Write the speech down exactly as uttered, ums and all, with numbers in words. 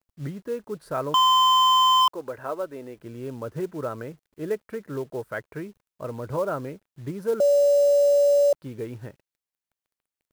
बीते कुछ सालों को बढ़ावा देने के लिए मधेपुरा में इलेक्ट्रिक लोको फैक्ट्री और मढ़ौरा में डीजल की गई हैं।